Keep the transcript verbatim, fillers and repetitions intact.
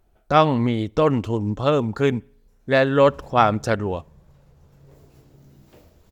ต้องมีต้นทุนเพิ่มขึ้นและลดความสะดวก